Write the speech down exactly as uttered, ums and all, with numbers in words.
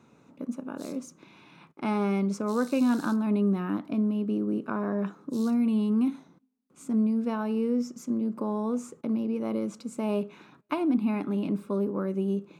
of others. And so we're working on unlearning that, and maybe we are learning some new values, some new goals, and maybe that is to say, I am inherently and fully worthy